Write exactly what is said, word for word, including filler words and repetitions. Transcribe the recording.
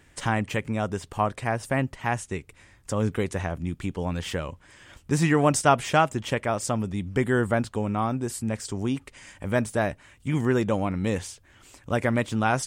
time checking out this podcast, fantastic. It's always great to have new people on the show. This is your one-stop shop to check out some of the bigger events going on this next week, events that you really don't want to miss. Like I mentioned last